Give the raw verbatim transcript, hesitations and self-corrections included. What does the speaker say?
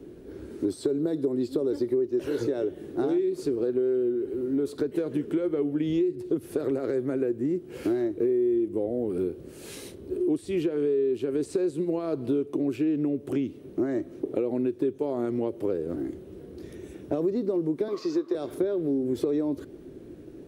Le seul mec dans l'histoire de la sécurité sociale. Hein? Oui, c'est vrai. Le, le secrétaire du club a oublié de faire l'arrêt maladie. Ouais. Et bon, euh, aussi j'avais j'avais seize mois de congé non pris. Ouais. Alors on n'était pas à un mois près. Hein. Ouais. Alors vous dites dans le bouquin que si c'était à refaire, vous, vous seriez entré